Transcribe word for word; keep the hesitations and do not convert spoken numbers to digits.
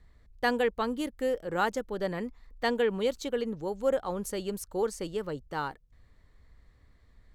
தங்கள் பங்கிற்கு, ராஜபுதனன் தங்கள் முயற்சிகளின் ஒவ்வொரு அவுன்ஸையும் ஸ்கோர் செய்ய வைத்தார்.